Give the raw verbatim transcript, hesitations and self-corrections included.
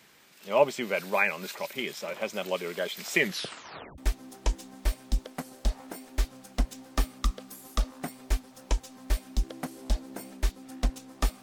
Now obviously we've had rain on this crop here, so it hasn't had a lot of irrigation since.